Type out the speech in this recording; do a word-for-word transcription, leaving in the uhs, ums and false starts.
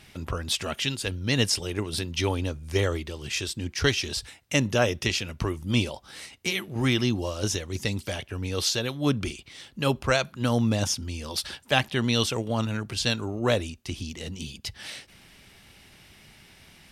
per instructions, and minutes later was enjoying a very delicious, nutritious, and dietitian-approved meal. It really was everything Factor Meals said it would be. No prep, no mess meals. Factor Meals are one hundred percent ready to heat and eat.